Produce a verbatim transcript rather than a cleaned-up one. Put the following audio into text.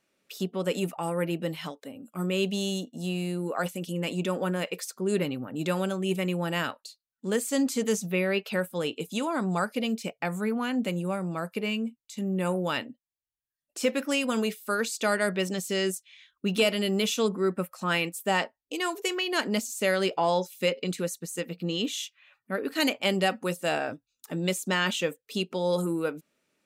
people that you've already been helping, or maybe you are thinking that you don't want to exclude anyone. You don't want to leave anyone out. Listen to this very carefully. If you are marketing to everyone, then you are marketing to no one. Typically, when we first start our businesses, we get an initial group of clients that, you know, they may not necessarily all fit into a specific niche, right? We kind of end up with a, a mismatch of people who have